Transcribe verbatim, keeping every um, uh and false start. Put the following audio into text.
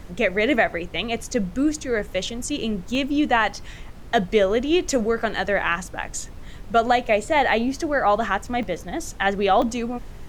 get rid of everything. It's to boost your efficiency and give you that ability to work on other aspects. But like I said, I used to wear all the hats in my business, as we all do.